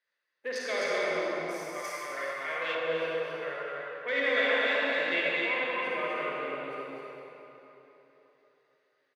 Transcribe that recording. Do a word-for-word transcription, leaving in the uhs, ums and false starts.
This guy's going to I like this. But you know what?